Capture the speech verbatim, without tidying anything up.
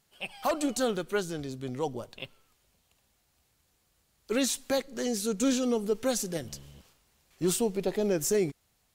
How do you tell the president he's been rogue-ward? Respect the institution of the president. You saw Peter Kenneth saying,